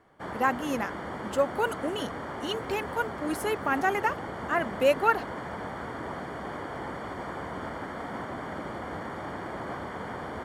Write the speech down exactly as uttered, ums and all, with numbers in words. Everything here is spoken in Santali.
ᱨᱟᱹᱜᱤᱭᱮᱱᱟ ᱡᱚᱠᱷᱚᱱ ᱩᱱᱤ ᱤᱧ ᱴᱷᱮᱱ ᱠᱷᱚᱱ ᱯᱩᱭᱥᱟᱹᱭ ᱯᱟᱸᱡᱟ ᱞᱮᱫᱟ ᱟᱨ ᱵᱮᱜᱚᱨ